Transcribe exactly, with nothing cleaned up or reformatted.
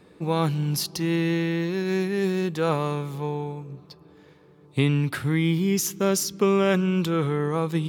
once did of old. Increase the splendor of